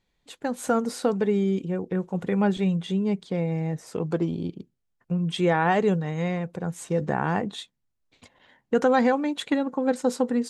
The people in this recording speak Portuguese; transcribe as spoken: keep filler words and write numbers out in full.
Pensando sobre. Eu, eu comprei uma agendinha que é sobre um diário, né, para ansiedade. Eu estava realmente querendo conversar sobre isso